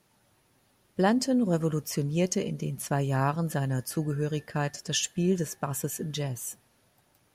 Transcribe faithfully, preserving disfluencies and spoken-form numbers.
Blanton revolutionierte in den zwei Jahren seiner Zugehörigkeit das Spiel des Basses im Jazz.